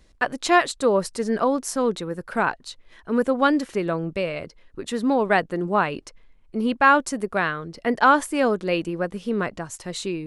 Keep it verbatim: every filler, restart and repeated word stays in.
At the church door stood an old soldier with a crutch, and with a wonderfully long beard, which was more red than white, and he bowed to the ground, and asked the old lady whether he might dust her shoes.